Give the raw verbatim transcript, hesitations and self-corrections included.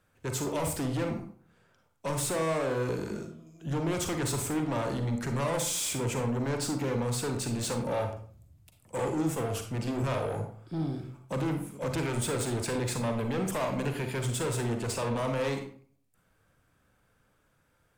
Jeg tog ofte hjem, og så øh, jo mere tryg jeg så følte mig i min Københavns-situation, jo mere tid gav jeg mig selv til ligesom at, at udforske mit liv herovre. Mm. Og, det, og det resulterede sig i, at jeg talte ikke så meget om dem hjemmefra, men det resulterede sig i, at jeg slappede meget med af.